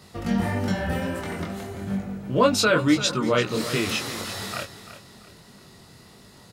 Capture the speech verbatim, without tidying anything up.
Once I reach the right location,